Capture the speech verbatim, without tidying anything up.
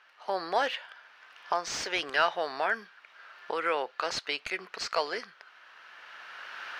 Håmar, han svinga hommaren og råka spikeren på skallin.